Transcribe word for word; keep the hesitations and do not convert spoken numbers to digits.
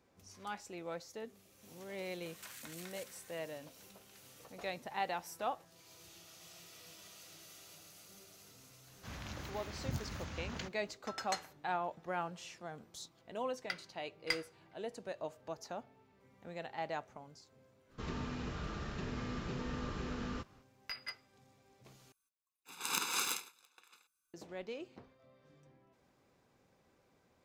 It's nicely roasted. Really mix that in. We're going to add our stock. While the soup is cooking, we're going to cook off our brown shrimps. And all it's going to take is a little bit of butter, and we're going to add our prawns. It's ready.